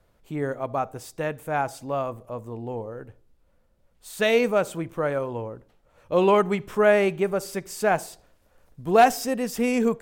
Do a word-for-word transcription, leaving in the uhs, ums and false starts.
here about the steadfast love of the Lord. Save us, we pray, O Lord. O Lord, we pray, give us success. Blessed is he who